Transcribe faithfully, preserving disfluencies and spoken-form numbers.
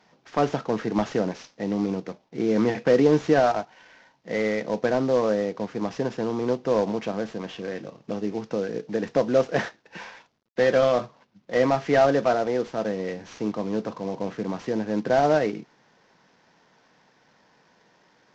falsas confirmaciones en un minuto. Y en mi experiencia eh, operando eh, confirmaciones en un minuto, muchas veces me llevé lo, los disgustos de, del stop loss, pero es más fiable para mí usar eh, cinco minutos como confirmaciones de entrada y